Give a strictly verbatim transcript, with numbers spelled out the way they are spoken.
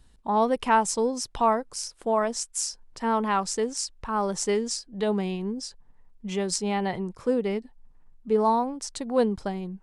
All the castles, parks, forests, townhouses, palaces, domains, Josiana included, belonged to Gwynplaine.